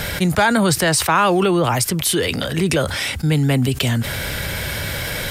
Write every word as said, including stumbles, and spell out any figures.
Mine børn er hos deres far, og Ola er ude at rejse, det betyder ikke noget. Ligeglad. Men man vil gerne